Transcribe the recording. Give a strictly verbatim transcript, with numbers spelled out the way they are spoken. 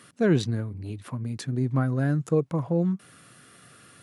There is no need for me to leave my land, thought Pahom.